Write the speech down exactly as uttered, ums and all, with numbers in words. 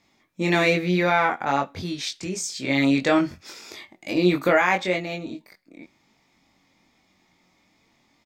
You know, if you are a PhD student, you don't, you graduate and you